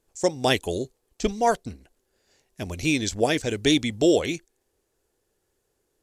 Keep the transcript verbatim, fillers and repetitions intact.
from Michael to Martin. And when he and his wife had a baby boy,